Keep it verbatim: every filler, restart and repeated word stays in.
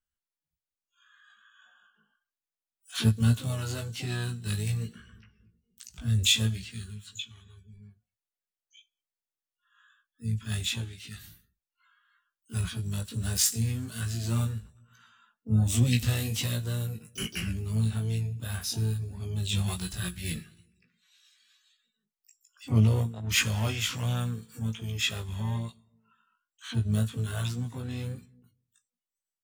خدمتتون عرضم که در این پنج شبی که این پنج شبی که در خدمتتون هستیم عزیزان موضوعی تعیین کردن نام همین بحث مهم جهاد تبیین که حالا گوشه هایش رو هم ما تو این شبها خدمتتون عرض میکنیم